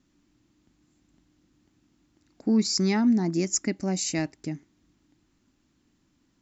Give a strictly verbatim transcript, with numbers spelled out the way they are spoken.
кусь ням на детской площадке